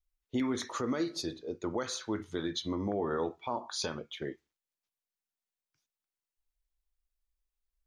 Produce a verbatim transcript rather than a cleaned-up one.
He was cremated at the Westwood Village Memorial Park Cemetery.